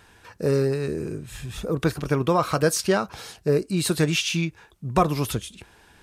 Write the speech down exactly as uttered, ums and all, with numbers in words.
Europejska Partia Ludowa, Chadeckia i socjaliści bardzo dużo stracili.